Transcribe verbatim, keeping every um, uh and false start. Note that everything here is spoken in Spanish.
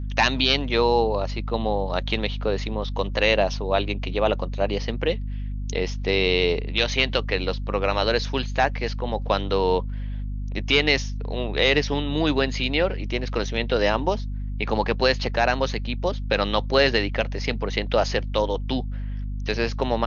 También yo, así como aquí en México decimos Contreras o alguien que lleva la contraria siempre, este, yo siento que los programadores full stack es como cuando tienes un, eres un muy buen senior y tienes conocimiento de ambos y como que puedes checar ambos equipos, pero no puedes dedicarte cien por ciento a hacer todo tú. Entonces es como